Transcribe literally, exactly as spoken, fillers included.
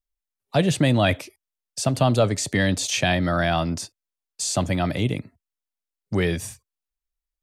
I just mean like sometimes I've experienced shame around something I'm eating with